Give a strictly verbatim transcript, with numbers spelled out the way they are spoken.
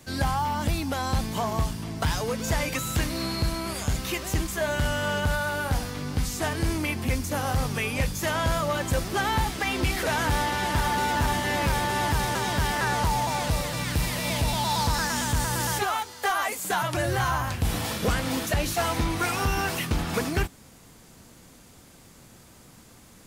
รอให้มาพอแต่ว่าใจก็ซึ้งคิดถึงเธอฉันมีเพียงเธอไม่อยากเจอว่าจะเพลิดไม่มีใครชอบตายสาเวลาวันใจช้ำรุดมนุษย์